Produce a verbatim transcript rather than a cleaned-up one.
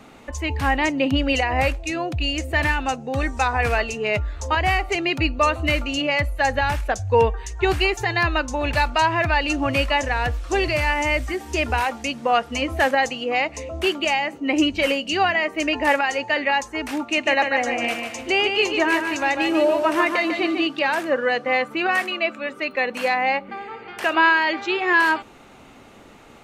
से खाना नहीं मिला है क्योंकि सना मकबूल बाहर वाली है और ऐसे में बिग बॉस ने दी है सजा सबको, क्योंकि सना मकबूल का बाहर वाली होने का राज खुल गया है, जिसके बाद बिग बॉस ने सजा दी है कि गैस नहीं चलेगी और ऐसे में घर वाले कल रात से भूखे तड़प रहे हैं। लेकिन जहां शिवानी हो वहां टेंशन की क्या जरूरत है, शिवानी ने फिर से कर दिया है कमाल। जी हाँ,